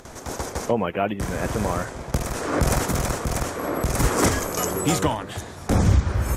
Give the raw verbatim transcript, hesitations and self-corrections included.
Oh my god, he's using an S M R. He's gone.